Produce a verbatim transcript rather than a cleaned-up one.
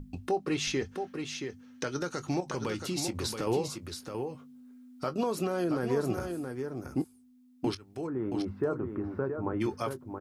поприще, поприще, тогда как мог тогда обойтись, как мог и, без обойтись и без того. Одно знаю, Одно наверное, знаю, наверное. Уже более не сяду писать мою авто.